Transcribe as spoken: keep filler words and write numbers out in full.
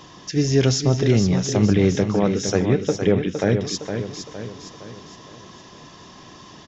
В связи рассмотрения Ассамблеей доклада Совета приобретает